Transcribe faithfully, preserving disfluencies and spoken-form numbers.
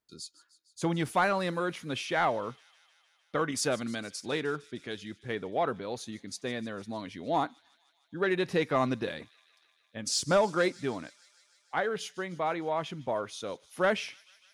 So when you finally emerge from the shower thirty-seven minutes later, because you pay the water bill so you can stay in there as long as you want, you're ready to take on the day and smell great doing it. Irish Spring Body Wash and Bar Soap. Fresh,